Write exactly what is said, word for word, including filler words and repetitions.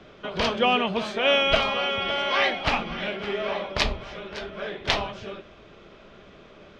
جان حسین